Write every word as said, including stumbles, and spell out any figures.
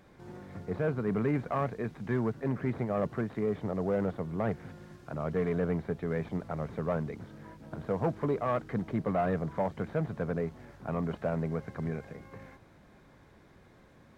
He says that he believes art is to do with increasing our appreciation and awareness of life and our daily living situation and our surroundings. And so hopefully art can keep alive and foster sensitivity and understanding with the community.